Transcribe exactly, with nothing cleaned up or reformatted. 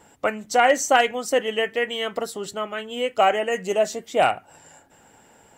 पंचायत सहायकों से रिलेटेड यहाँ पर सूचना मांगी है। कार्यालय जिला शिक्षा